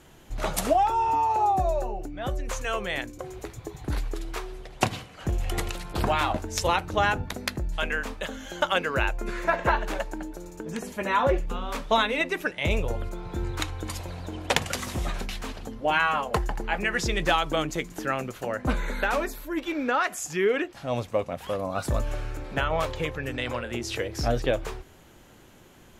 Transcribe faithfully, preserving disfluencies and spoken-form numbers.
Whoa! Melting snowman. Wow. Slap clap under under wrap. Is this the finale? Um, Hold on, I need a different angle. Wow. I've never seen a dog bone take the throne before. That was freaking nuts, dude. I almost broke my foot on the last one. Now I want Capron to name one of these tricks. All right, let's go.